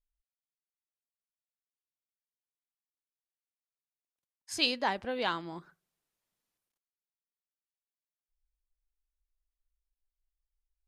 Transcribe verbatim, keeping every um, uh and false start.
Sì, dai, proviamo.